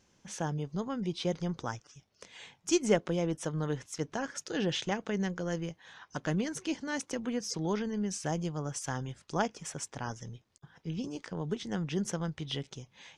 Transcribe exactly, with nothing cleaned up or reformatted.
Сами в новом вечернем платье. Дидзя появится в новых цветах с той же шляпой на голове, а Каменских Настя будет с уложенными сзади волосами в платье со стразами. Виник в обычном джинсовом пиджаке.